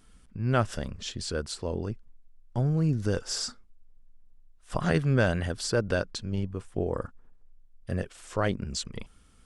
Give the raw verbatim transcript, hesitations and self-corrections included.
"Nothing," she said slowly. "Only this. Five men have said that to me before, and it frightens me."